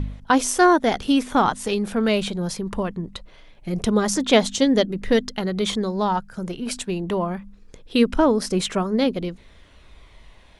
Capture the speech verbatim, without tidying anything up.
I saw that he thought the information was important, and to my suggestion that we put an additional lock on the east wing door, he opposed a strong negative.